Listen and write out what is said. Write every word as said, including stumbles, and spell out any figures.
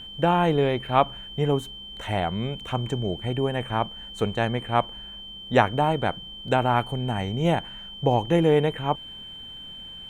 ได้เลยครับนี่เราแถมทำจมูกให้ด้วยนะครับสนใจไหมครับอยากได้แบบดาราคนไหนเนี่ยบอกได้เลยนะครับ